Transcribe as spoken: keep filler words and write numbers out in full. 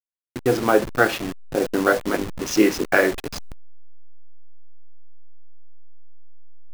because of my depression, I've been recommended to see a psychiatrist.